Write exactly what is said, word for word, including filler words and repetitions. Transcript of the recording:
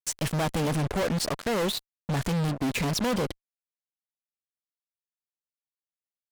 If nothing of importance occurs, nothing need be transmitted.